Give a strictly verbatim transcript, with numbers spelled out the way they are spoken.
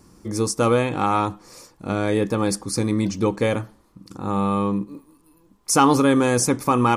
k zostave a je tam aj skúsený Mitch Docker. Samozrejme Sepp van